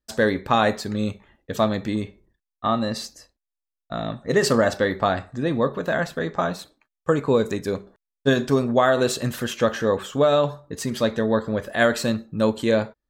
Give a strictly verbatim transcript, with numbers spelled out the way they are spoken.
Raspberry Pi to me, if I might be honest. Um, it is a Raspberry Pi. Do they work with the Raspberry Pis? Pretty cool if they do. They're doing wireless infrastructure as well. It seems like they're working with Ericsson, Nokia,